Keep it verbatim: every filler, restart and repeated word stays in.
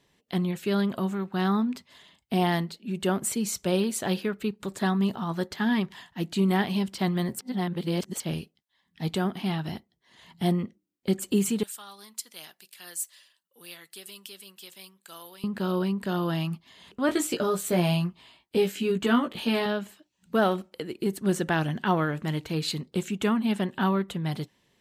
and you're feeling overwhelmed and you don't see space, I hear people tell me all the time, I do not have ten minutes to meditate. I don't have it. And it's easy to fall into that because we are giving, giving, giving, going, going, going. What is the old saying? If you don't have, well, it was about an hour of meditation. If you don't have an hour to meditate,